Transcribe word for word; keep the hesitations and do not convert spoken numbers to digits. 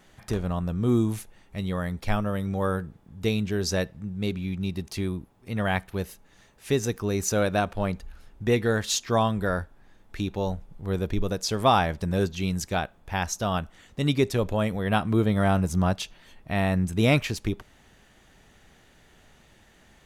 active and on the move, and you were encountering more dangers that maybe you needed to interact with physically. So at that point, bigger, stronger people were the people that survived, and those genes got passed on. Then you get to a point where you're not moving around as much, and the anxious people